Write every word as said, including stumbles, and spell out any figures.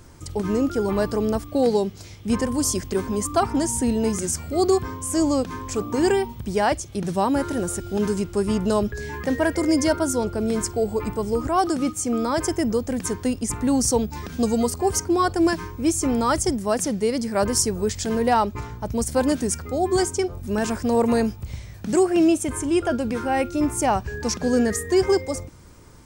одним кілометром навколо. Вітер в усіх трьох містах не сильний, зі сходу силою чотири, п'ять і два метри на секунду відповідно. Температурний діапазон Кам'янського і Павлограду від сімнадцяти до тридцяти із плюсом. Новомосковськ матиме вісімнадцять - двадцять дев'ять градусів вище нуля. Атмосферний тиск по області в межах норми. Другий місяць літа добігає кінця, тож коли не встигли поспілкуватися,